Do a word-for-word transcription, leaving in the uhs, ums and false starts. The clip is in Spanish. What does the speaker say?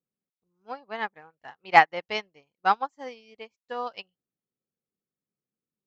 Muy buena pregunta. Mira, depende. Vamos a dividir esto en